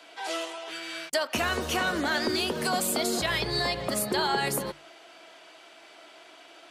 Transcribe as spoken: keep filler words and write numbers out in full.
Då kan kan man nick och se shine like the stars.